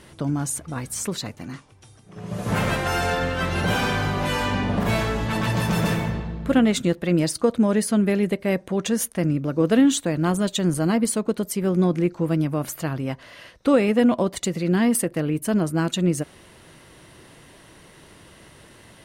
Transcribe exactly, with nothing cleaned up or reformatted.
Томас Вајц. Слушајте не. Поранешниот премиер Скот Морисон вели дека е почестен и благодарен што е назначен за највисокото цивилно одликување во Австралија. Тој е еден од четиринаесет лица назначени за